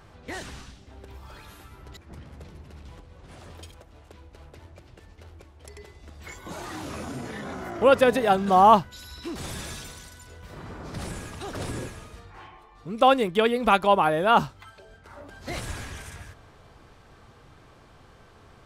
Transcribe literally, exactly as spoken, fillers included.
好啦，就有隻人馬。咁當然叫我鷹拍過埋嚟啦。